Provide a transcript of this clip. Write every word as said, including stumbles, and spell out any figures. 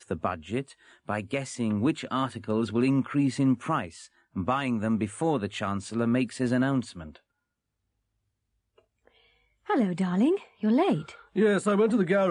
the budget by guessing which articles will increase in price and buying them before the Chancellor makes his announcement. Hello, darling. You're late. Yes, I went to the garage.